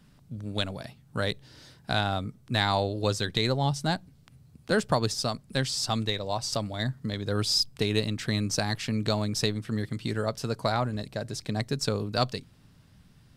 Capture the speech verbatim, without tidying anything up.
went away, right? Um, now, was there data loss in that? There's probably some, there's some data loss somewhere. Maybe there was data in transaction going, saving from your computer up to the cloud, and it got disconnected, so the update